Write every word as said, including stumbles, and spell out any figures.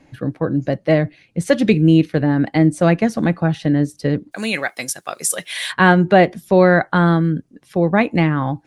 were important, but there is such a big need for them. And so I guess what my question is to, and we need to wrap things up, obviously. Um, but for, um, for right now,